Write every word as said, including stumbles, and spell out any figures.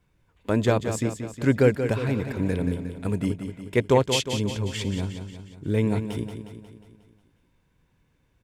ꯄꯟꯖꯥꯕ ꯑꯁꯤ ꯇ꯭ꯔꯤꯒꯔꯇ ꯍꯥꯏꯅ ꯈꯪꯅꯔꯝꯃꯤ ꯑꯃꯗꯤ ꯀꯦꯇꯣꯆ ꯅꯤꯡꯊꯧꯁꯤꯡꯅ ꯂꯩꯉꯥꯛꯈꯤ꯫